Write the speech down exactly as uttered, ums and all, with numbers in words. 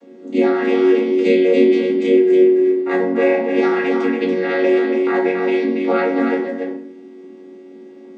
அந்த யானைக்கு பின்னாலே அதை வாழ்ந்தது.